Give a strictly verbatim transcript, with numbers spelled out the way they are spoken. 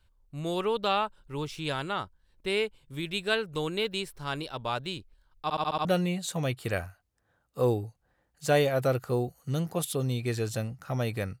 मोरो दा रोशियाना ते विडिगल दौनें दी स्थानी आबादी आदाननि समायखिरा, औ, जाय आदारखौ नों खस्थ'नि गेजेरजों खामायगोन।